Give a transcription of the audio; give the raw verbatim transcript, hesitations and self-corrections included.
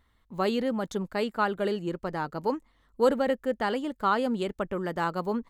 வயிறு மற்றும் கை, கால்களில் இருப்பதாகவும், ஒருவருக்கு தலையில் காயம் ஏற்பட்டுள்ளதாகவும்